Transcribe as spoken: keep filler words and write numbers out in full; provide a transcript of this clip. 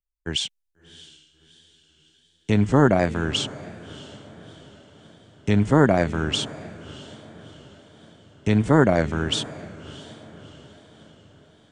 Invertivers. Invertivers. Invertivers.